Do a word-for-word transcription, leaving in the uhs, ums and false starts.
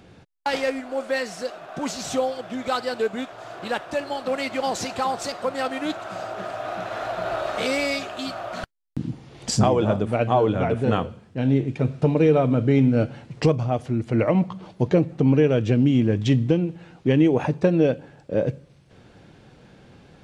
Il y a eu une mauvaise position du gardien de but. Il a tellement donné durant ces quarante-cinq premières minutes. Et il... حاول هدف حاول هدف نعم. يعني كانت تمريرة ما بين طلبها في العمق، وكانت تمريرة جميلة جدا يعني. وحتى